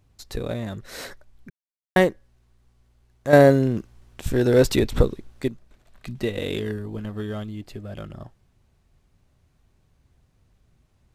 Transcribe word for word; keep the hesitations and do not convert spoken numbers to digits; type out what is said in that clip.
It's two A M Good night, and for the rest of you, it's probably good, good day, or whenever you're on YouTube, I don't know.